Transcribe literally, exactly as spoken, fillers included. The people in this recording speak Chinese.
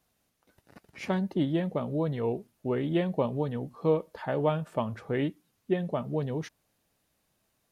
山地烟管蜗牛为烟管蜗牛科台湾纺锤烟管蜗牛属。